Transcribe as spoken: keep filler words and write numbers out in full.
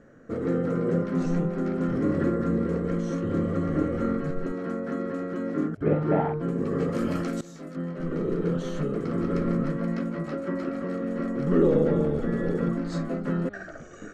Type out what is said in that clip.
Blood.